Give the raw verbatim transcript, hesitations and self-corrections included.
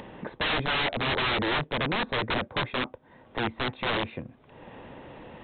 exposure about where it is, but I'm also going to push up the saturation.